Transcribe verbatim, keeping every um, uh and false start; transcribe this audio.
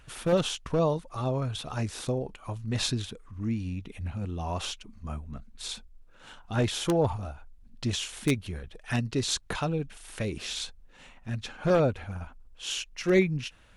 first twelve hours I thought of Missus Reed in her last moments. I saw her disfigured and discoloured face, and heard her strange